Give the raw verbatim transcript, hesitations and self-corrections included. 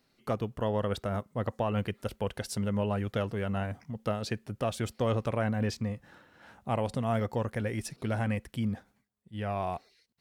katu ProWarriorista aika paljonkin tässä podcastissa, mitä me ollaan juteltu ja näin, mutta sitten taas just toisaalta Ryan Ellis, niin arvostan aika korkealle itse kyllä hänetkin, ja